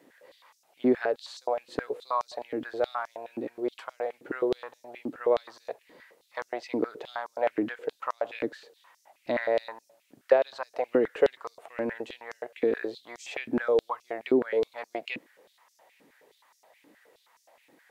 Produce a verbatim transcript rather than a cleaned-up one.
you had so-and-so flaws in your design, and then we try to improve it, and we improvise it every single time on every different projects. And that is, I think, very critical for an engineer, because you should know what you're doing, and we get